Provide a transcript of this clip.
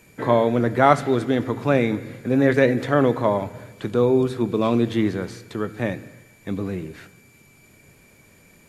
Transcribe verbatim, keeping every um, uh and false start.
Call when the gospel is being proclaimed, and then there's that internal call to those who belong to Jesus to repent and believe.